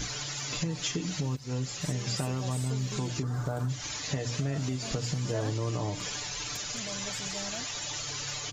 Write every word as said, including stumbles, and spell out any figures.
Catchick Moses and Saravanan Gopinathan has met this person they are known of.